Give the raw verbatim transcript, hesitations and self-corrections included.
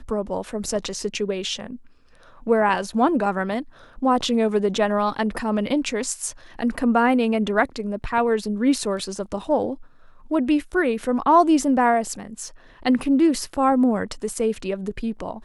separable from such a situation, whereas one government, watching over the general and common interests and combining and directing the powers and resources of the whole, would be free from all these embarrassments and conduce far more to the safety of the people.